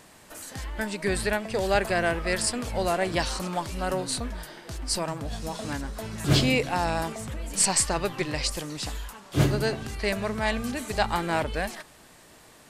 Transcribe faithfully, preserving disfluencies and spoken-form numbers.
Mən gözləyirəm ki, onlar qərar versin, onlara yaxın mahnılar olsun, sonra oxumaq mənə. İki sastavı birləşdirmişəm. Burada da Teymur müəllimdir, bir də Anardır.